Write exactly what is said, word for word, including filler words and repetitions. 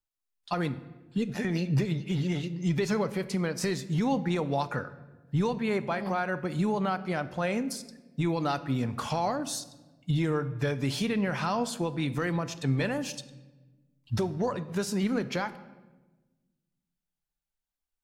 I mean, you, you, they talk about fifteen minute cities. You will be a walker. You will be a bike rider, but you will not be on planes. You will not be in cars. Your, the, the heat in your house will be very much diminished. The world, listen, even the Jack